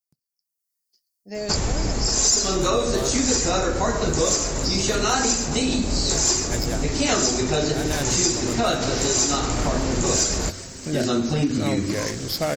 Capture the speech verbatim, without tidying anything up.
There's among those that chew the cud or part the hook, you shall not eat these. The camel, because it chews the cud but does not part the hook, is unclean to you. Okay.